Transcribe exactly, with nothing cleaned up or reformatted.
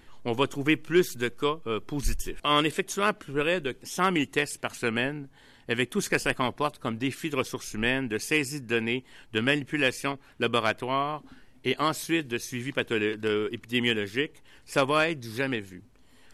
on va trouver plus de cas euh, positifs. En effectuant près de cent mille tests par semaine, avec tout ce que ça comporte comme défi de ressources humaines, de saisie de données, de manipulation laboratoire et ensuite de suivi patholo- de, épidémiologique, ça va être du jamais vu.